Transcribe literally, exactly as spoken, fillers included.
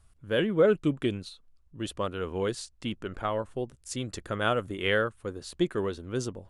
"Very well, Tompkins," responded a voice, deep and powerful, that seemed to come out of the air, for the speaker was invisible.